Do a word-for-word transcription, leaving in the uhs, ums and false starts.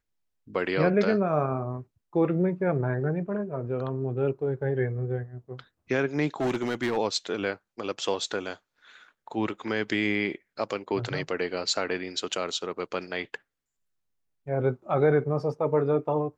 बढ़िया यार होता है। लेकिन आ, कुर्ग में क्या महंगा नहीं पड़ेगा जब हम उधर कोई कहीं रहने जाएंगे तो? यार नहीं, कूर्ग में भी हॉस्टल है, मतलब हॉस्टल है कूर्ग में भी। अपन को उतना ही अच्छा। पड़ेगा, साढ़े तीन सौ चार सौ रुपये पर नाइट। यार इत- अगर इतना सस्ता पड़ जाता हो